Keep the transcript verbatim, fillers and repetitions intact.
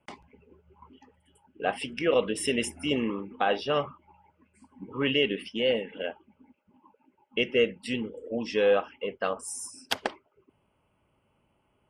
La figure de Célestine Pageant, brûlée de fièvre, était d'une rougeur intense.